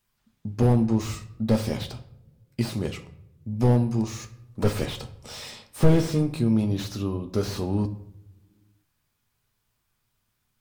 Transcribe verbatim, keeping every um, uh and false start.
Bombos da festa. Isso mesmo, bombos da festa. Foi assim que o Ministro da Saúde